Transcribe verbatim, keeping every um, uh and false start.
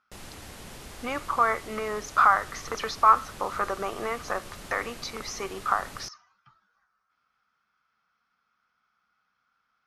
Newport News Parks is responsible for the maintenance of thirty-two city parks.